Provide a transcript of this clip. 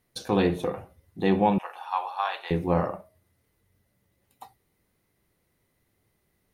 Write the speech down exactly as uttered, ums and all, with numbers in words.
escalator. They wondered how high they were.